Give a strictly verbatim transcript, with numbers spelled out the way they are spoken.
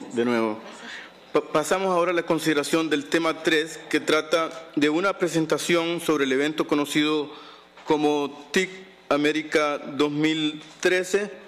De nuevo. Pasamos ahora a la consideración del tema tres, que trata de una presentación sobre el evento conocido como T I C América dos mil trece,